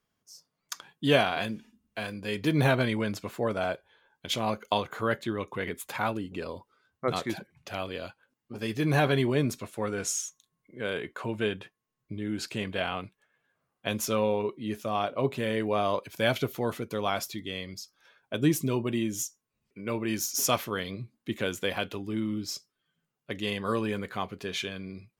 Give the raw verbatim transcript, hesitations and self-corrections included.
Yeah, and and they didn't have any wins before that. And Sean, I'll, I'll correct you real quick. It's Tallygill, oh, not T- Talia. But they didn't have any wins before this uh, COVID news came down. And so you thought, okay, well, if they have to forfeit their last two games, at least nobody's nobody's suffering because they had to lose a game early in the competition